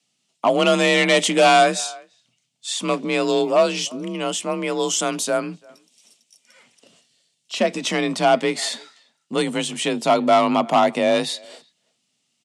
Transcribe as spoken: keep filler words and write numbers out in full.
I went on the internet, you guys. Smoked me a little, I was just, you know, smoked me a little something, something. Check the trending topics. Looking for some shit to talk about on my podcast.